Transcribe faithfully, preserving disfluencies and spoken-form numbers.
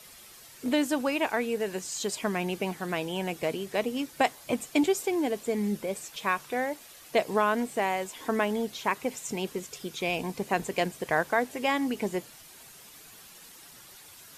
There's a way to argue that this is just Hermione being Hermione and a goody-goody, but it's interesting that it's in this chapter that Ron says, Hermione, check if Snape is teaching Defense Against the Dark Arts again, because if